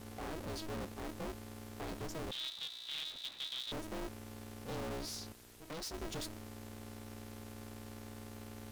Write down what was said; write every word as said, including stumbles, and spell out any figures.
um, is really powerful. Uh, using the is basically just